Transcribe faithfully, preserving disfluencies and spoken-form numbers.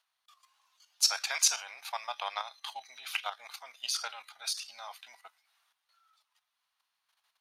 Zwei Tänzerinnen von Madonna trugen die Flaggen von Israel und Palästina auf dem Rücken.